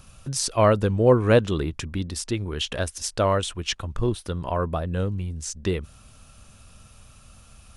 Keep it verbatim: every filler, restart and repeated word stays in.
are the more readily to be distinguished, as the stars which compose them are by no means dim.